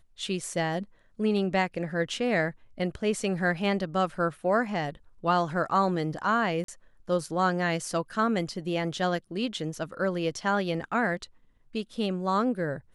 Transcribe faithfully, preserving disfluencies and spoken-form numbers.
she said, leaning back in her chair and placing her hand above her forehead, while her almond eyes, those long eyes so common to the angelic legions of early Italian art, became longer,